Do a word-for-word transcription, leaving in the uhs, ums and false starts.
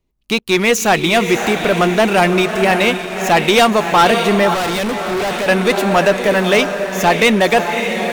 ਕਿ ਕਿਵੇਂ ਸਾਡੀਆਂ ਵਿੱਤੀ ਪ੍ਰਬੰਧਨ ਰਣਨੀਤੀਆਂ ਨੇ ਸਾਡੀਆਂ ਵਪਾਰਕ ਜ਼ਿੰਮੇਵਾਰੀਆਂ ਨੂੰ ਪੂਰਾ ਕਰਨ ਵਿੱਚ ਮਦਦ ਕਰਨ ਲਈ ਸਾਡੇ ਨਕਦ